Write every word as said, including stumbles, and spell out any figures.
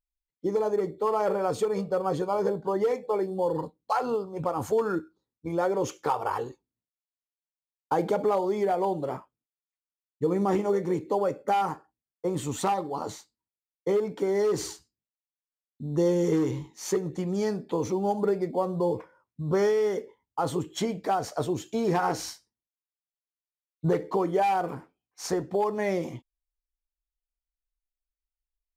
y de la directora de Relaciones Internacionales del proyecto, la inmortal, mi panaful, Milagros Cabral. Hay que aplaudir a Alondra. Yo me imagino que Cristóbal está en sus aguas. Él que es de sentimientos, un hombre que cuando ve a sus chicas, a sus hijas descollar, se pone